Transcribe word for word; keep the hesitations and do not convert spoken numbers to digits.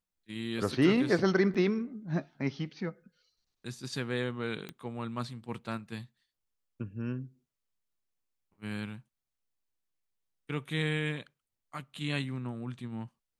Sí, Pero este creo sí, que es es, el Dream Team egipcio. este se ve eh, como el más importante. Ujú. A ver, creo que aquí hay uno último.